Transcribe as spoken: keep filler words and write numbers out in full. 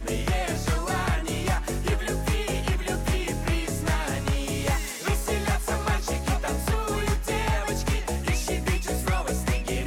желания, и в любви, и в любви признания. Веселятся мальчики, танцуют девочки, и щебечут снова снегири.